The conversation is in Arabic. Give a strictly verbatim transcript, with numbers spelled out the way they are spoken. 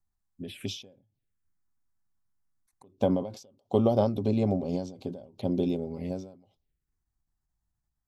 مش في الشارع. كنت اما بكسب كل واحد عنده بلية مميزة كده او كام بلية مميزة.